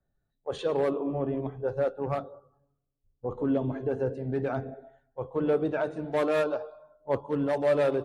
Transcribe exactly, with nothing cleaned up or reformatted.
وشر الأمور محدثاتها وكل محدثة بدعة وكل بدعة ضلالة وكل ضلالة